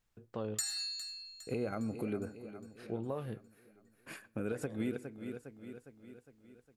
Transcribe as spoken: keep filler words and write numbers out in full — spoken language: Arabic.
الطايرة. ايه يا عم كل ده؟ والله. مدرسة كبيرة.